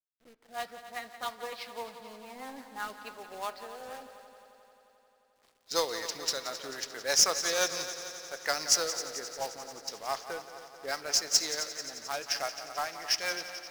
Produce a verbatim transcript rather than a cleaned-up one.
We try to find some vegetable here. Now give water. So, jetzt muss er natürlich bewässert werden, das Ganze, und jetzt braucht man nur zu warten. Wir haben das jetzt hier in den Halbschatten reingestellt,